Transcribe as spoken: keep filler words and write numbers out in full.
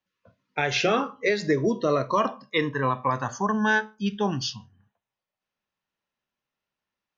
Això és degut a l'acord entre la plataforma i Thomson.